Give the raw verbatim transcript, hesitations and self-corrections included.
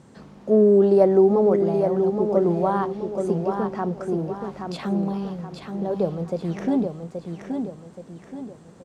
กูเรียนรู้มาหมดแล้วแล้วกูก็รู้ว่าสิ่งที่ควรทำคือช่างแม่งแล้วเดี๋ยวมันจะดีขึ้นเดี๋ยวมันจะดีขึ้นเดี๋ยวมันจะดีขึ้น